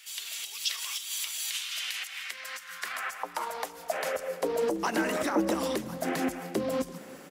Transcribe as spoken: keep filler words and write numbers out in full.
Anaricata.